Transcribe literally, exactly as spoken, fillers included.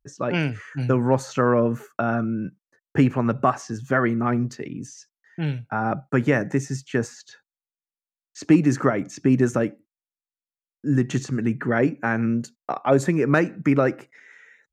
It's like mm, mm. the roster of um, people on the bus is very nineties. Mm. Uh, but yeah, this is just Speed is great. Speed is like legitimately great, and I was thinking it might be like